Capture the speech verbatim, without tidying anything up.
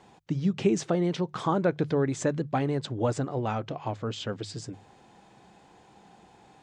The U K's Financial Conduct Authority said that Binance wasn't allowed to offer services in